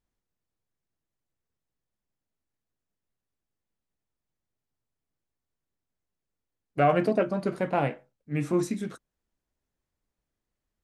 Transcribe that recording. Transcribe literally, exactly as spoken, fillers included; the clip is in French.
Bah, en même temps, tu as le temps de te préparer. Mais il faut aussi que tu te